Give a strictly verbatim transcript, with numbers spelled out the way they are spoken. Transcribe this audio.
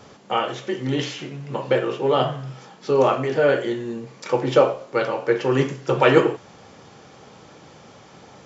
uh speak English not bad also lah. So I meet her in coffee shop when I was patrolling Toa-Payoh.